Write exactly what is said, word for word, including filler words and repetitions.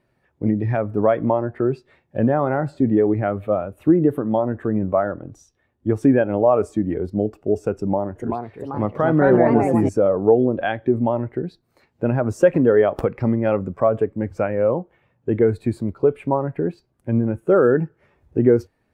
We need to have the right monitors. And now in our studio, we have uh, three different monitoring environments. You'll see that in a lot of studios, multiple sets of monitors. monitors. My primary, primary one is these uh, Roland Active monitors. Then I have a secondary output coming out of the Project Mix I O that goes to some Klipsch monitors. And then a third that goes